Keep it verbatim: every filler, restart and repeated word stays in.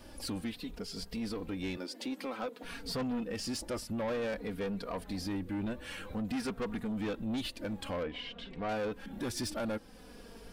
so wichtig, dass es diese oder jenes Titel hat, sondern es ist das neue Event auf die Seebühne und dieses Publikum wird nicht enttäuscht, weil das ist eine